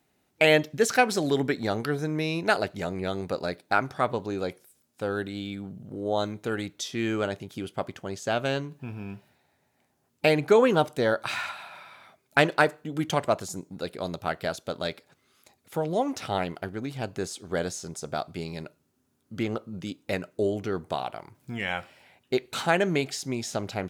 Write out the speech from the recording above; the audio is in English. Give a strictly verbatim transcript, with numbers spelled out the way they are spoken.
And this guy was a little bit younger than me. Not like young, young, but like I'm probably like thirty-one, thirty-two, and I think he was probably twenty-seven. Mm-hmm. And going up there, I, I we talked about this in, like on the podcast, but like for a long time, I really had this reticence about being an being the an older bottom. Yeah. It kind of makes me sometimes